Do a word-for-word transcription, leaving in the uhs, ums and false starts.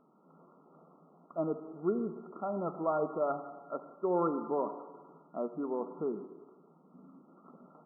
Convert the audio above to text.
And it reads kind of like a, a storybook, as you will see.